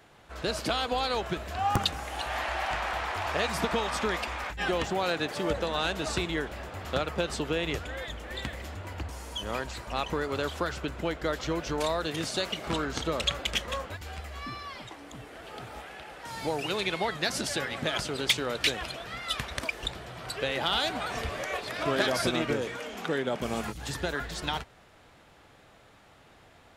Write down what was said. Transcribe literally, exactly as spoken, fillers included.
This time wide open. Ends the cold streak. Goes one out of two at the line, the senior out of Pennsylvania. The Orange operate with their freshman point guard Joe Girard at his second career start. More willing and a more necessary passer this year, I think. Boeheim. Great up and under. Great up and under. Just better, just not.